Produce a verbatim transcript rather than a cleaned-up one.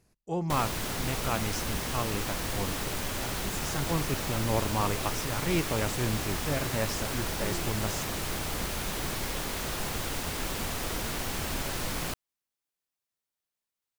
omat mekanismit hallita konflikteja. Itsessään konflikti on normaali asia. Riitoja syntyy perheessä, yhteiskunnassa.